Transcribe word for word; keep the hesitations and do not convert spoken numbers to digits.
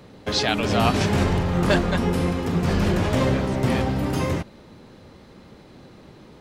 The shadows off. That's good.